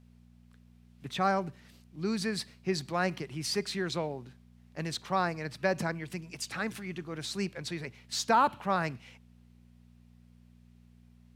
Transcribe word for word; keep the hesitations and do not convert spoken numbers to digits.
The child loses his blanket. He's six years old and is crying, and it's bedtime. You're thinking, it's time for you to go to sleep. And so you say, stop crying.